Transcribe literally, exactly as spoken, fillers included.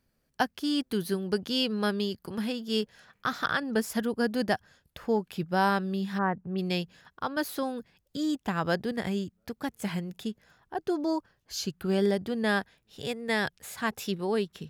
ꯑꯀꯤ ꯇꯨꯖꯨꯡꯕꯒꯤ ꯃꯃꯤ ꯀꯨꯝꯍꯩꯒꯤ ꯑꯍꯥꯟꯕ ꯁꯔꯨꯛ ꯑꯗꯨꯗ ꯊꯣꯛꯈꯤꯕ ꯃꯤꯍꯥꯠ ꯃꯤꯅꯩ ꯑꯃꯁꯨꯡ ꯏ ꯇꯥꯕ ꯑꯗꯨꯅ ꯑꯩ ꯇꯨꯀꯠꯆꯍꯟꯈꯤ, ꯑꯗꯨꯕꯨ ꯁꯤꯀ꯭ꯋꯦꯜ ꯑꯗꯨꯅ ꯍꯦꯟꯅ ꯁꯥꯊꯤꯕ ꯑꯣꯏꯈꯤ꯫